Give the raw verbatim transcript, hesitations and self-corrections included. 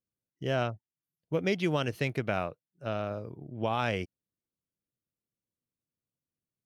Yeah. What made you wanna think about, uh, why?